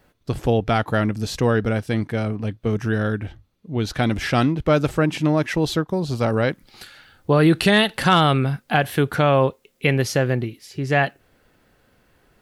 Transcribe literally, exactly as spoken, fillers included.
the full background of the story, but I think uh, like Baudrillard was kind of shunned by the French intellectual circles. Is that right? Well, you can't come at Foucault in the seventies. He's at